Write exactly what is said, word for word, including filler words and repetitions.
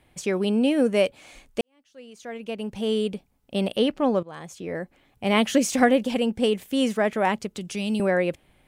This year, we knew that they actually started getting paid in April of last year and actually started getting paid fees retroactive to January of